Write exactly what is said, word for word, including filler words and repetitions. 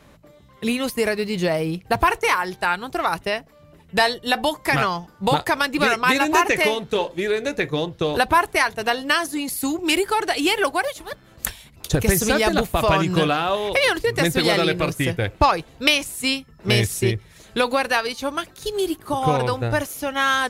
Linus di Radio D J. La parte alta, non trovate? Dal, la bocca ma, no, bocca ma, mandibola, vi, ma vi la rendete parte conto, vi rendete conto? La parte alta dal naso in su mi ricorda, ieri lo guardo e dico, ma cioè, che pensate alla Papa Nicolau mentre guarda le partite. Poi Messi, Messi, Messi. Lo guardavo e dicevo, ma chi mi ricorda? Corda. Un personaggio